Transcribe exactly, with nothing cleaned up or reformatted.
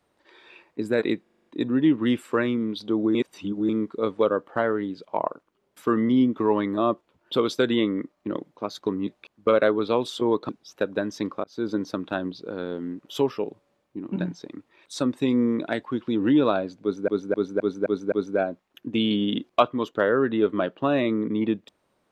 is that it, it really reframes the way we think of what our priorities are. For me, growing up, so I was studying, you know, classical music, but I was also a step dancing classes and sometimes um, social, you know, mm-hmm. dancing. Something I quickly realized was that was that was that was that was that was that the utmost priority of my playing needed